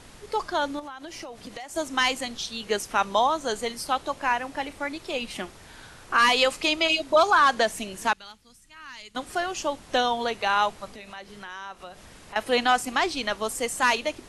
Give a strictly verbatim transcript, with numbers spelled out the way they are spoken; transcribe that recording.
tocando lá no show, que dessas mais antigas, famosas, eles só tocaram Californication. Aí eu fiquei meio bolada, assim, sabe? Ela falou assim, ah, não foi um show tão legal quanto eu imaginava. Aí eu falei, nossa, imagina, você sair daqui